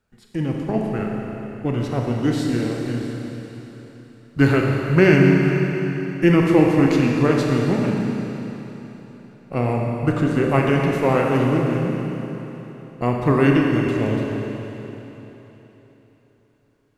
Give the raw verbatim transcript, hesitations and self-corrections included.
It's inappropriate. What has happened this year is they had men inappropriately dressed as women um, because they identify as women, uh, parading themselves.